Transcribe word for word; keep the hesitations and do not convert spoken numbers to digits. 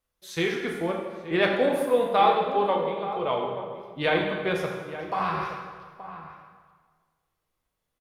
seja o que for, ele é confrontado por alguém ou por algo. E aí tu pensa, pá,